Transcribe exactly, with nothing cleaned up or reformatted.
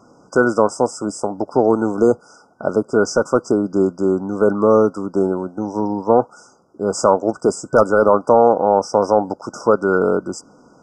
dans le sens où ils sont beaucoup renouvelés, avec euh, chaque fois qu'il y a eu des, des nouvelles modes ou des, ou de nouveaux mouvements. Et c'est un groupe qui a super duré dans le temps en changeant beaucoup de fois de, de